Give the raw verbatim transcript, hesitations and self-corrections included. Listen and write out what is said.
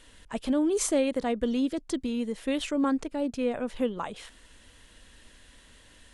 I can only say that I believe it to be the first romantic idea of her life.